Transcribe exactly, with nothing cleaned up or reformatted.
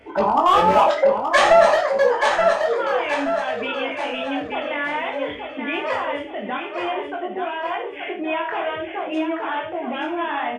Oh, yang sabihin sa inyong ilan, gikan sa dakil sa uwan, niya karon sa inyong atubangan.